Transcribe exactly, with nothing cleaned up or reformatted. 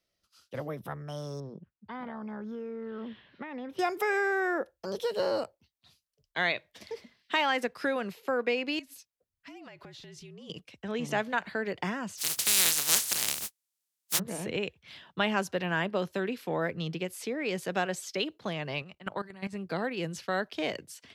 Get away from me. I don't know you. My name's Yanfu. And you kick it. All right. Hi, Eliza Crew and fur babies. I think my question is unique. At least I've not heard it asked. Let's okay. see. My husband and I, both thirty-four, need to get serious about estate planning and organizing guardians for our kids.